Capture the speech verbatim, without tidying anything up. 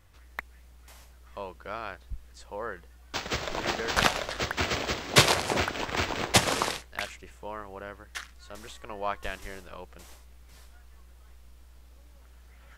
Oh god, it's horrid. Actually four or whatever. So I'm just gonna walk down here in the open.